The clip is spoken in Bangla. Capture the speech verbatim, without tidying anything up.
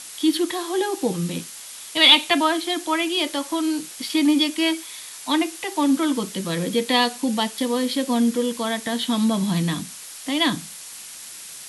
কিছুটা হলেও কমবে। এবার একটা বয়সের পরে গিয়ে তখন সে নিজেকে অনেকটা কন্ট্রোল করতে পারবে, যেটা খুব বাচ্চা বয়সে কন্ট্রোল করাটা সম্ভব হয় না, তাই না?